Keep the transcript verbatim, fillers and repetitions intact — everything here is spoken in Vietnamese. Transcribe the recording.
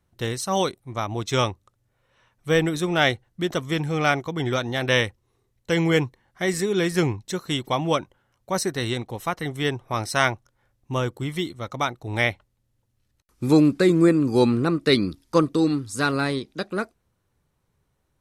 tế xã hội và môi trường. Về nội dung này, biên tập viên Hương Lan có bình luận nhan đề Tây Nguyên hãy giữ lấy rừng trước khi quá muộn, qua sự thể hiện của phát thanh viên Hoàng Sang. Mời quý vị và các bạn cùng nghe. Vùng Tây Nguyên gồm năm tỉnh Kon Tum, Gia Lai, Đắk Lắk,